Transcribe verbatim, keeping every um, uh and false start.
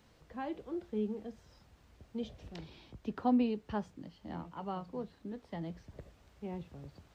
Kalt und Regen ist nicht schön. Die Kombi passt nicht, ja. Nee, aber gut, nützt ja nichts. Ja, ich weiß.